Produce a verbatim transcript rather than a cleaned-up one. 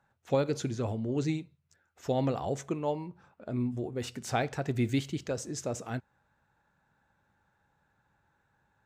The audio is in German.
Folge zu dieser Hormosi-Formel aufgenommen, ähm, wo ich gezeigt hatte, wie wichtig das ist, dass ein